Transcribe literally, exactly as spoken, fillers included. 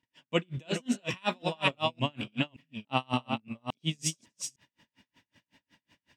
but he doesn't have a lot of money. No, um, he's